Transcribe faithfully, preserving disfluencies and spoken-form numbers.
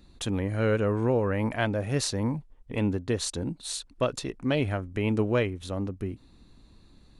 certainly heard a roaring and a hissing in the distance, but it may have been the waves on the beach.